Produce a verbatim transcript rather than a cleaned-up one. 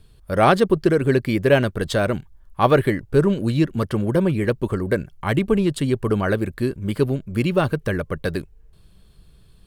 ராஜபுத்திரர்களுக்கு எதிரான பிரச்சாரம் அவர்கள் பெரும் உயிர் மற்றும் உடைமை இழப்புகளுடன் அடிபணியச் செய்யப்படும் அளவிற்கு மிகவும் விரிவாகத் தள்ளப்பட்டது.